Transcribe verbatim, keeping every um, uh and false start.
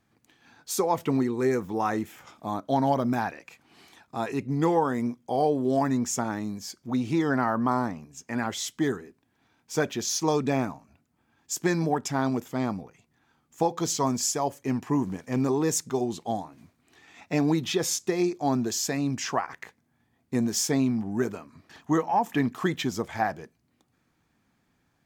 So often we live life uh, on automatic, uh, ignoring all warning signs we hear in our minds and our spirit, such as slow down, spend more time with family, focus on self-improvement, and the list goes on. And we just stay on the same track, in the same rhythm. We're often creatures of habit.